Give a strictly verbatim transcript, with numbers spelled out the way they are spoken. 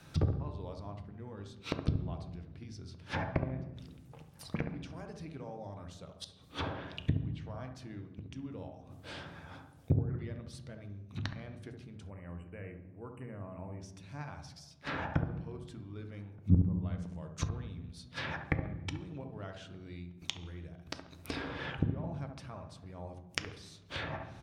puzzle as entrepreneurs, lots of different pieces. And we try to take it all on ourselves. We try to do it all. We're going to be end up spending ten, fifteen, twenty hours a day working on all these tasks as opposed to living the life of our dreams and doing what we're actually great at. We all have talents. We all have gifts.